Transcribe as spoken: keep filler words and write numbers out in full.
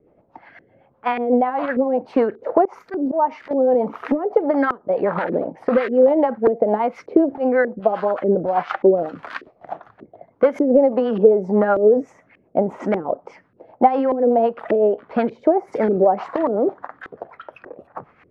And now you're going to twist the blush balloon in front of the knot that you're holding so that you end up with a nice two-fingered bubble in the blush balloon. This is going to be his nose and snout. Now you want to make a pinch twist in the blush balloon.